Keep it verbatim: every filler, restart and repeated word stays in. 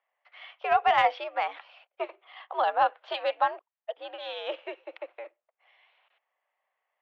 คิดว่าเป็นอาชีพไหม เหมือนแบบชีวิตบ้านปลายที่ดี